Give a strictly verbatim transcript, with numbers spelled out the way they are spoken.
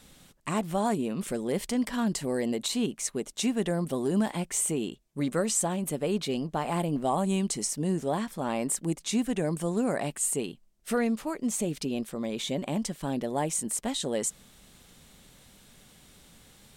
Add volume for lift and contour in the cheeks with Juvederm Voluma X C. Reverse signs of aging by adding volume to smooth laugh lines with Juvederm Volure X C. For important safety information and to find a licensed specialist,